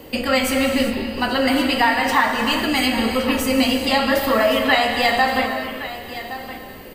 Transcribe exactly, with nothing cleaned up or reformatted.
एक वैसे में बिल्कुल मतलब नहीं बिगाड़ना चाहती थी, तो मैंने बिल्कुल भी इसे नहीं किया, बस थोड़ा ही ट्राई किया था। बट